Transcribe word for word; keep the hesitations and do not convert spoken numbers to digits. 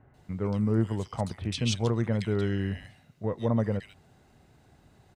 the removal of competitions. What are we going to do? What, what am I going to